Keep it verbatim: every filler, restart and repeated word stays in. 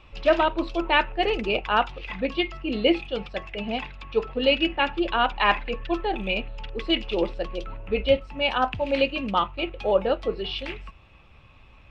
जब आप उसको टैप करेंगे आप विजेट्स की लिस्ट चुन सकते हैं जो खुलेगी ताकि आप ऐप के फुटर में उसे जोड़ सकें। विजेट्स में आपको मिलेगी मार्केट, ऑर्डर, पोजीशंस,